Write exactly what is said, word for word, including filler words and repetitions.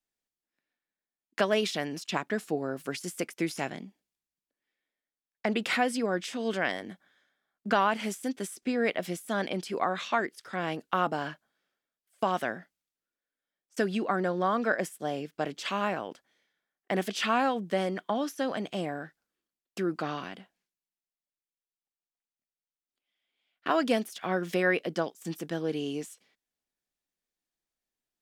Galatians chapter four, verses six through seven. And because you are children, God has sent the Spirit of His Son into our hearts, crying, Abba, Father. So you are no longer a slave, but a child, and if a child, then also an heir through God. How against our very adult sensibilities